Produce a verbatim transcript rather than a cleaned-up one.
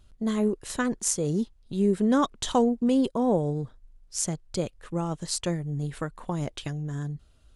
"Now, Fancy, you've not told me all," said Dick rather sternly for a quiet young man.